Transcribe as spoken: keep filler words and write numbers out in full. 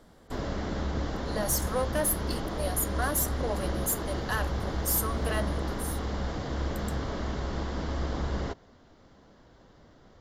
Las rocas ígneas más jóvenes del arco son granitos.